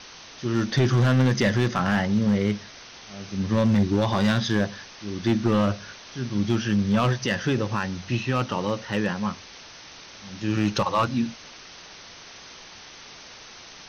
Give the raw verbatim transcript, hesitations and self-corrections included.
就是推出他那个减税法案，因为呃怎么说，美国好像是有这个制度，就是你要是减税的话，你必须要找到裁员嘛，嗯，就是找到一。